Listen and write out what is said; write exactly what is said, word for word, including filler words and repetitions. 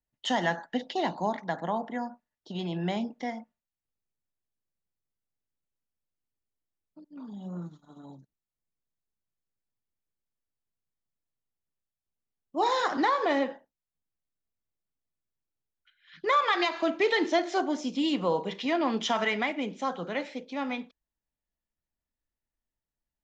Cioè, la- perché la corda proprio? Ti viene in mente? Mm. Wow, no, ma no, ma mi ha colpito in senso positivo, perché io non ci avrei mai pensato, però effettivamente